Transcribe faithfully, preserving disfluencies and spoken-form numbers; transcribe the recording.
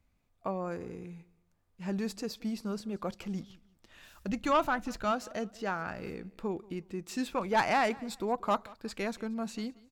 Og øh, jeg har lyst til at spise noget, som jeg godt kan lide. Og det gjorde faktisk også, at jeg øh, på et øh, tidspunkt, jeg er ikke en stor kok, det skal jeg skynde mig at sige,